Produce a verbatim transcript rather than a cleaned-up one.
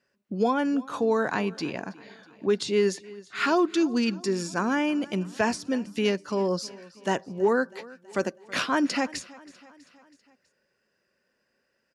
one core idea, which is how do we design investment vehicles that work for the context